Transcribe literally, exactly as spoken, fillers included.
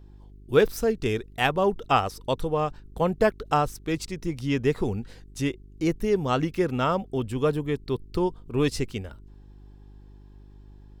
ওয়েবসাইটের 'about us' অথবা 'contact us' পেজটিতে গিয়ে দেখুন যে, এতে মালিকের নাম ও যোগাযোগের তথ্য রয়েছে কিনা।